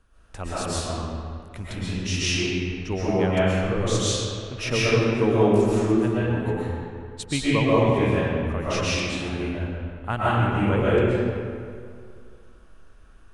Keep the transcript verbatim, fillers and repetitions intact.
Talisman, continued she, drawing out her purse, and showing the gold through the book. Speak boldly then, cried she to Helena, and I will wait.